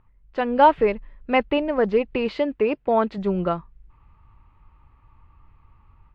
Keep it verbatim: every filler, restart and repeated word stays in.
ਚੰਗਾ ਫਿਰ ਮੈਂ ਤਿੰਨ ਵਜੇ ਟੇਸ਼ਨ 'ਤੇ ਪਹੁੰਚ ਜੂੰਗਾ.